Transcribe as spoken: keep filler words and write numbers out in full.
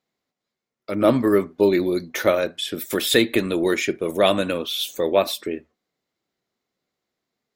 A number of bullywug tribes have forsaken the worship of Ramenos for Wastri.